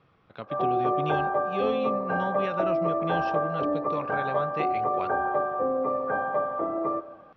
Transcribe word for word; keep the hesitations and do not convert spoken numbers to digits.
Capítulo de opinión, y hoy no voy a daros mi opinión sobre un aspecto relevante en cuanto